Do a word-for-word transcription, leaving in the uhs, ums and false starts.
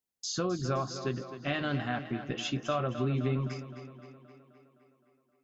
so exhausted and unhappy that she thought of leaving.